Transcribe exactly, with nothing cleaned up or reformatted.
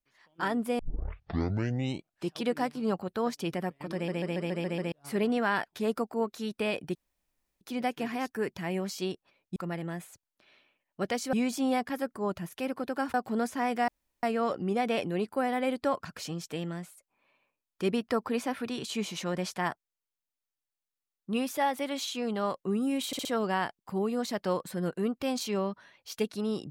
安全にできる限りのことをしていただくことで、それには警告を聞いてできるだけ早く対応し、込まれます。私は友人や家族を助けることがこの災害を皆で乗り越えられると確信しています。デビッド・クリサフリ州首相でした。ニューサーゼル州の運輸省が公用車とその運転手を私的に